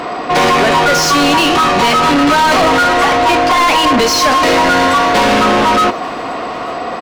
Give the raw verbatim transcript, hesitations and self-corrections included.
私に電話をかけたいんでしょ。